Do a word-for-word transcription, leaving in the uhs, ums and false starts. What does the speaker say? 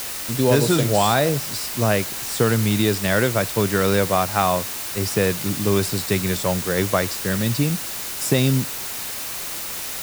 do all this those things. This is why, like, certain media's narrative, I told you earlier about how they said Lewis is digging his own grave by experimenting. Same